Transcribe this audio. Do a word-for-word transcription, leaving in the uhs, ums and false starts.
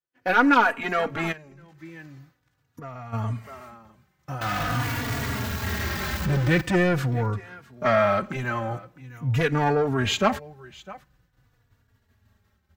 And I'm not, you know, being, being uh, uh, vindictive or, uh, you know, getting all over his stuff.